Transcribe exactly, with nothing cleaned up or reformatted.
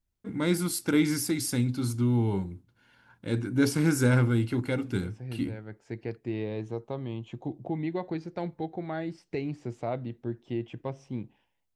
mais os três mil e seiscentos do, é, d- dessa reserva aí que eu quero ter. Dessa Que, reserva que você quer ter, é exatamente. Co- comigo a coisa tá um pouco mais tensa, sabe? Porque, tipo assim.